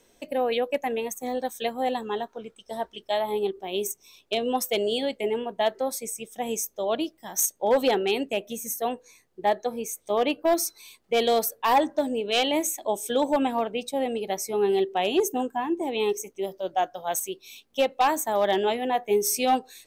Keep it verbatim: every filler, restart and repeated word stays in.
Creo yo que también este es el reflejo de las malas políticas aplicadas en el país. Hemos tenido y tenemos datos y cifras históricas, obviamente, aquí sí son datos históricos de los altos niveles o flujo, mejor dicho, de migración en el país. Nunca antes habían existido estos datos así. ¿Qué pasa ahora? No hay una atención